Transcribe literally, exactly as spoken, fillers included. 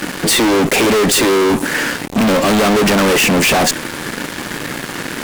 to cater to, you know, a younger generation of chefs.